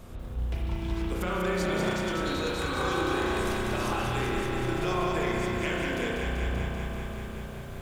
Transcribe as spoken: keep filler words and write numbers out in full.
The foundation of this journey lives in the good days, the hot days, the dog days, every day.